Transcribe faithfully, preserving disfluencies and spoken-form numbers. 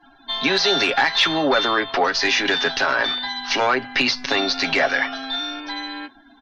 Using the actual weather reports issued at the time, Floyd pieced things together.